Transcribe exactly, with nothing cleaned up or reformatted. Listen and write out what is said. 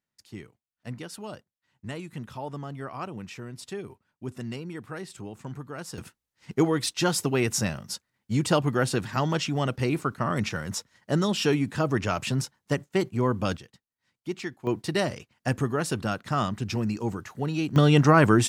Q. And guess what? Now you can call them on your auto insurance too with the Name Your Price tool from Progressive. It works just the way it sounds. You tell Progressive how much you want to pay for car insurance, and they'll show you coverage options that fit your budget. Get your quote today at Progressive dot com to join the over twenty-eight million drivers